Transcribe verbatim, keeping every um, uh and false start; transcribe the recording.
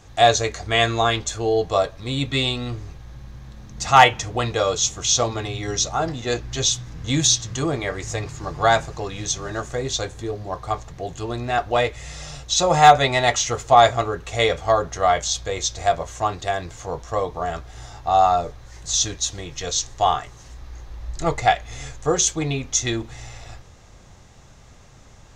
as a command line tool, but me being tied to Windows for so many years, I'm just used to doing everything from a graphical user interface. I feel more comfortable doing that way. So having an extra five hundred K of hard drive space to have a front end for a program uh, suits me just fine. Okay, first we need to